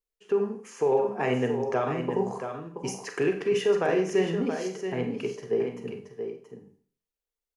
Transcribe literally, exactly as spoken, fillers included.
vor einem Dammbruch ist glücklicherweise nicht eingetreten.